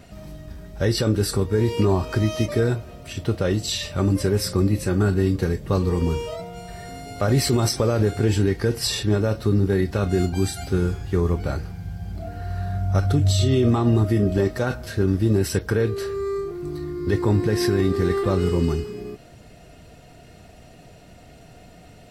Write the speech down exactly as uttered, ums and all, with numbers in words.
Aici am descoperit noua critică și tot aici am înțeles condiția mea de intelectual român. Parisul m-a spălat de prejudecăți și mi-a dat un veritabil gust european. Atunci m-am vindecat, îmi vine să cred, de complexele intelectuale române.